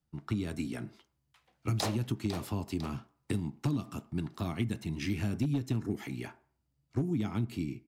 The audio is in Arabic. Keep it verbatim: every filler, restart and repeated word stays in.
قياديا. رمزيتك يا فاطمة انطلقت من قاعدة جهادية روحية. روي عنك